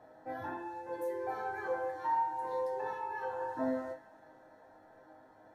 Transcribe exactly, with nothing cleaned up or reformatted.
Tomorrow, tomorrow.